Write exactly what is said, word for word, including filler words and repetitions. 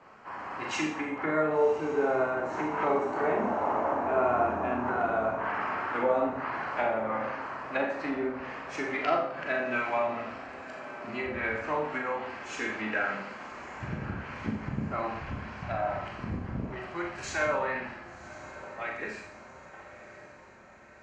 It should be parallel to the seacoast train, uh, and uh, the one uh, next to you should be up, and the one near the front wheel should be down. So uh, we put the saddle in like this.